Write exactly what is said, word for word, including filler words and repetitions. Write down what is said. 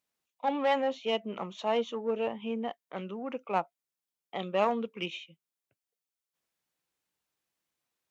Omwenners hearden om seis oere hinne in lûde klap en bellen de plysje.